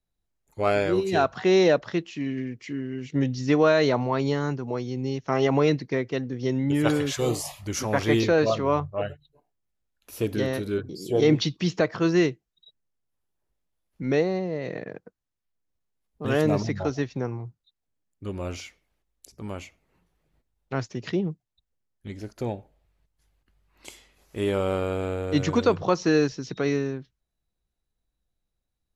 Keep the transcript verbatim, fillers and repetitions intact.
Ouais, ok. Mais après, après tu, tu, je me disais, ouais, il y a moyen de moyenner, enfin, il y a moyen de, que- qu'elle devienne De faire quelque mieux, chose, de de faire quelque changer, chose, tu voilà. vois. Ouais. T'essaies Il y de te a, de, il y a une persuader. petite piste à creuser, mais euh, Mais rien ne finalement, s'est bon, creusé finalement. dommage. C'est dommage. Ah, c'était écrit, hein. Exactement. Et Et du coup, toi, euh, pourquoi c'est c'est- c'est pas.